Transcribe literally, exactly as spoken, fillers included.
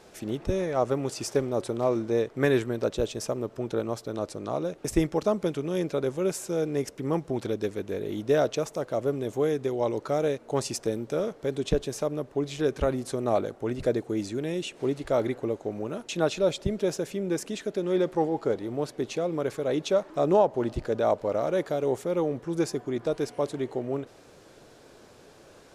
finite, avem un sistem național de management a ceea ce înseamnă punctele noastre naționale. Este important pentru noi, într-adevăr, să ne exprimăm punctele de vedere. Ideea aceasta că avem nevoie de o alocare consistentă pentru ceea ce înseamnă politicile tradiționale, politica de coeziune și politica agricolă comună și în același timp trebuie să fim deschiși către noile provocări. În mod special mă refer aici la noua politică de apărare care oferă un plus de securitate spațiului comun.